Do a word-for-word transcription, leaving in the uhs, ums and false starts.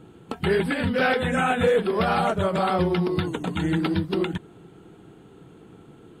Èsì mbẹ́gi náà lè tó àtọ̀bà o.